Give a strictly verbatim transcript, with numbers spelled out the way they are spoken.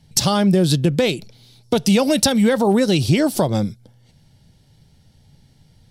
time there's a debate. But the only time you ever really hear from him